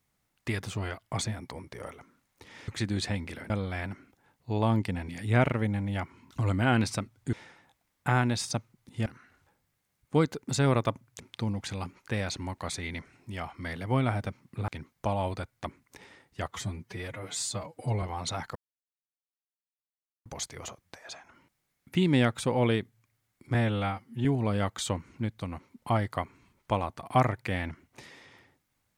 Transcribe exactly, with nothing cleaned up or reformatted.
tietosuoja-asiantuntijoille, yksityishenkilöille. Tälleen Lankinen ja Järvinen ja olemme äänessä, äänessä ja voit seurata tunnuksella T S-makasiini ja meille voi lähetä palautetta jakson tiedoissa olevaan sähköpostiosoitteeseen. Viime jakso oli meillä juhlajakso, nyt on aika palata arkeen.